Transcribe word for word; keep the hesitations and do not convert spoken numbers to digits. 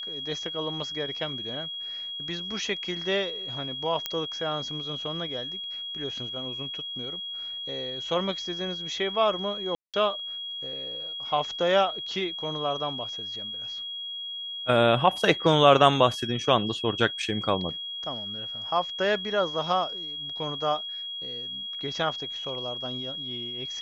destek alınması gereken bir dönem. Biz bu şekilde hani bu haftalık seansımızın sonuna geldik. Biliyorsunuz ben uzun tutmuyorum. Ee, sormak istediğiniz bir şey var mı? Yoksa e, haftaya ki konulardan bahsedeceğim biraz. Ee, hafta ek konulardan bahsedin. Şu anda soracak bir şeyim kalmadı. Tamamdır efendim. Haftaya biraz daha e, bu konuda e, geçen haftaki sorulardan ya- e, eksik